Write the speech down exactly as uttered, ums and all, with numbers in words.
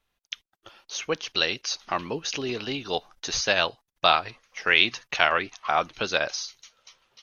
Switchblades are mostly illegal to sell, buy, trade, carry, and possess.